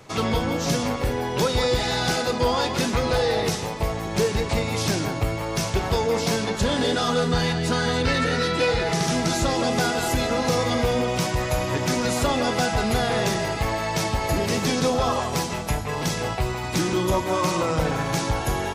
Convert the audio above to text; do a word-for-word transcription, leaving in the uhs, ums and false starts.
The motion, oh yeah, the boy can play. Dedication, devotion, turning all the nighttime into the day. Do the song about the sweet love and moon. They do the song about the night. Really do the walk, do the walk all night.